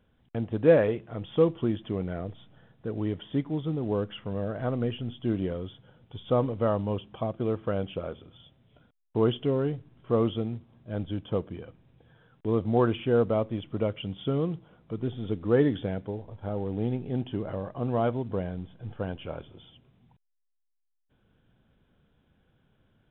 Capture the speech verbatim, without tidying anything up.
And today, I'm so pleased to announce that we have sequels in the works from our animation studios to some of our most popular franchises, Toy Story, Frozen, and Zootopia. We'll have more to share about these productions soon, but this is a great example of how we're leaning into our unrivaled brands and franchises.